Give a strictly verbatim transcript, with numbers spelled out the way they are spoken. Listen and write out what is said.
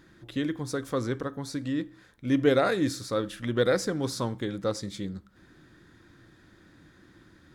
o que ele consegue fazer para conseguir liberar isso, sabe? Tipo, liberar essa emoção que ele tá sentindo.